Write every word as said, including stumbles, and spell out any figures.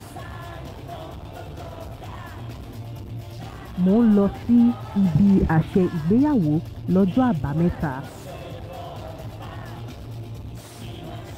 Mo ń lọ sí ibi àṣẹ ìgbéyàwó lọ́jọ́ àbámẹ́ta.